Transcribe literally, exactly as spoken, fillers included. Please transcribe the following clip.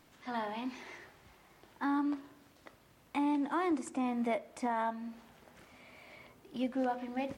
Hello, Anne. Um, and I understand that um, you grew up in Redfern.